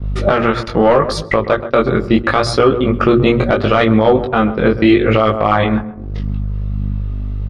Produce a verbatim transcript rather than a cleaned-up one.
Earthworks protected the castle, including a dry moat and the ravine.